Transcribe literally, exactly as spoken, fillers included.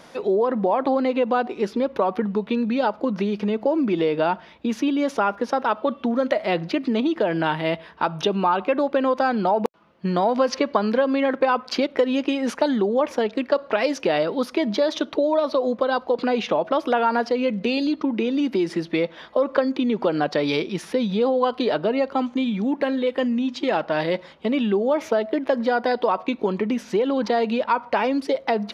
Overbought होने के बाद इसमें प्रॉफिट बुकिंग भी आपको देखने को मिलेगा, इसीलिए साथ के साथ आपको तुरंत एग्जिट नहीं करना है। अब जब मार्केट ओपन होता है नौ नौ बज के पंद्रह मिनट पे आप चेक करिए कि इसका लोअर सर्किट का प्राइस क्या है, उसके जस्ट थोड़ा सा ऊपर आपको अपना स्टॉप लॉस लगाना चाहिए डेली टू डेली बेसिस पे और कंटिन्यू करना चाहिए। इससे ये होगा कि अगर यह कंपनी यू टर्न लेकर नीचे आता है यानी लोअर सर्किट तक जाता है तो आपकी क्वांटिटी सेल हो जाएगी, आप टाइम से एग्जिट